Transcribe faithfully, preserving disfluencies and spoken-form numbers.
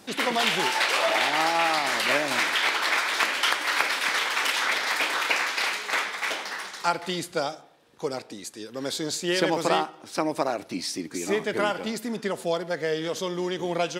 Gusto ko manju. Ah, bene. Artista con artisti, abbiamo messo insieme. Siamo, così. Fra, siamo fra artisti qui. Siete no? tra Capito? artisti, mi tiro fuori perché io sono l'unico, un ragione.